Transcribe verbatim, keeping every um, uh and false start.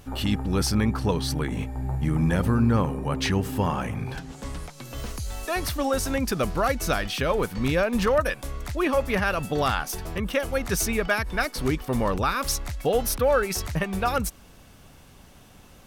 Keep listening closely. You never know what you'll find. Thanks for listening to The Brightside Show with Mia and Jordan. We hope you had a blast and can't wait to see you back next week for more laughs, bold stories, and nonsense.